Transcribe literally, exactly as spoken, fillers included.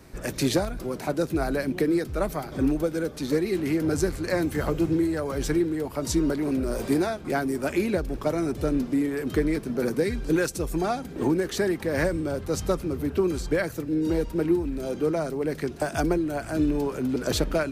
التجارة، وتحدثنا على إمكانية رفع المبادرة التجارية اللي هي ما زالت الآن في حدود مئة وعشرين مئة وخمسين مليون دينار، يعني ضئيلة مقارنة بإمكانية البلدين. الاستثمار، هناك شركة هامة تستثمر في تونس بأكثر من مئة مليون دولار، ولكن أملنا أن الأشقاء